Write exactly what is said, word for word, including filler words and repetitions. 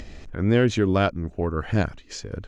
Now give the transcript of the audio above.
"And there's your Latin Quarter hat," he said.